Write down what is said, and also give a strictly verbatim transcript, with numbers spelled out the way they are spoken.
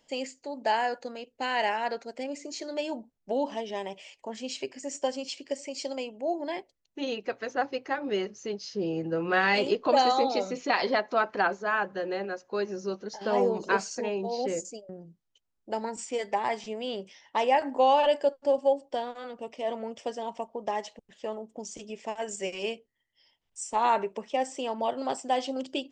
sem estudar, eu tô meio parada, eu tô até me sentindo meio burra já, né? Quando a gente fica sem estudar, a gente fica se sentindo meio burro, né? Fica, a pessoa fica mesmo sentindo, mas e como se sentisse Então, se ah, já tô atrasada, né, nas coisas, os outros ai, eu, estão eu à sou frente. assim, dá uma ansiedade em mim. Aí agora que eu tô voltando, que eu quero muito fazer uma faculdade, porque eu não consegui fazer, sabe? Porque assim, eu moro numa cidade muito